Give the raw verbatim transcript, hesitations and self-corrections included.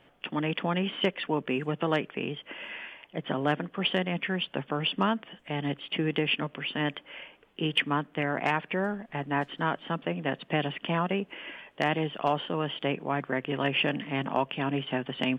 twenty twenty-six will be with the late fees. It's eleven percent interest the first month, and it's two additional percent each month thereafter, and that's not something that's Pettis County. That is also a statewide regulation, and all counties have the same